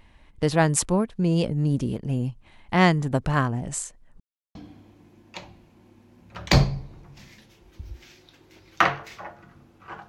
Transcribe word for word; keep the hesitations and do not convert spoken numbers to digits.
Transport me immediately, and the palace.